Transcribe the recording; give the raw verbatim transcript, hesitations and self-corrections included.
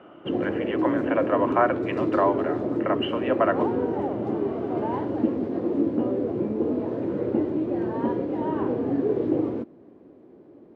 Prefirió comenzar a trabajar en otra obra, Rapsodia para...